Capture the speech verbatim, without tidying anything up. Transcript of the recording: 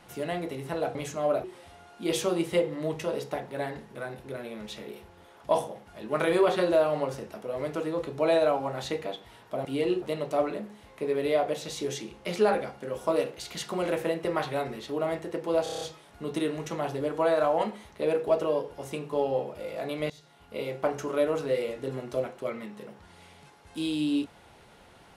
que utilizan la misma obra. Y eso dice mucho de esta gran, gran, gran, gran serie. Ojo, el buen review va a ser el de Dragon Ball Z, pero de momento os digo que Bola de Dragón a secas, para piel de notable, que debería verse sí o sí. Es larga, pero joder, es que es como el referente más grande. Seguramente te puedas nutrir mucho más de ver Bola de Dragón que de ver cuatro o cinco eh, animes eh, panchurreros de, del montón actualmente, ¿no? Y